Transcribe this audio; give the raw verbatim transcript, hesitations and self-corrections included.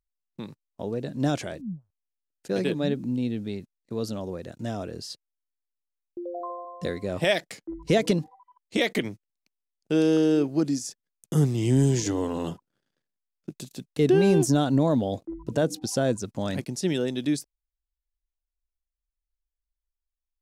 Hmm. All the way down? Now try it. I feel like I it might have needed to be... It wasn't all the way down. Now it is. There we go. Heck. Heckin'. Heckin'. Uh, what is unusual? It means not normal, but that's besides the point. I can simulate and deduce...